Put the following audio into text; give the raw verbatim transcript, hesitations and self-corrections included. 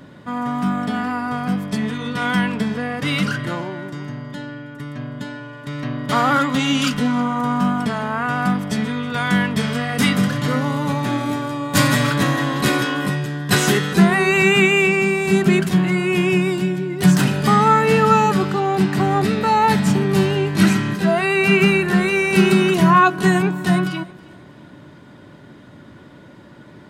Have to learn to let it go. Are we gonna have to learn to let it go? I said, baby, please, are you ever gonna come back to me? 'Cause lately I've been thinking